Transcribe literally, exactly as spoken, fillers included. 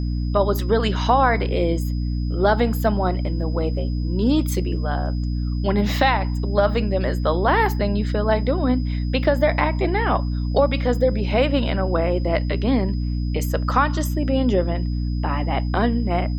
But what's really hard is loving someone in the way they need to be loved, when in fact, loving them is the last thing you feel like doing because they're acting out or because they're behaving in a way that, again, is subconsciously being driven by that unmet